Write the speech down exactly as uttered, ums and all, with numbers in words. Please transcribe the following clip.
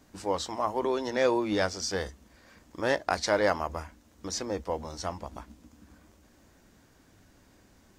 for some ahoro in your years, say, me a chari amaba, me se me problem, some papa.